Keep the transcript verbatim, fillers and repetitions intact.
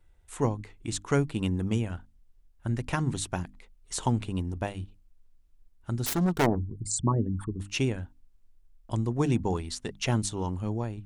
Frog is croaking in the mere, and the canvasback is honking in the bay, and the summer girl is smiling full of cheer on the willy boys that chance along her way.